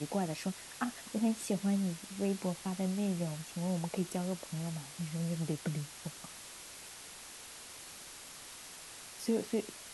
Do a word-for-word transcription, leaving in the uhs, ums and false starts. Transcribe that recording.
奇怪的说啊，我很喜欢你微博发的内容，请问我们可以交个朋友吗？你说你理不理我？所以所以